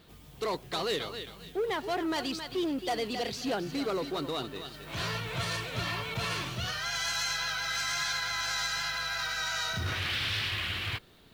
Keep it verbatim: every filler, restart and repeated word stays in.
Trocadero. Una forma distinta de diversión. Vívalo cuanto antes.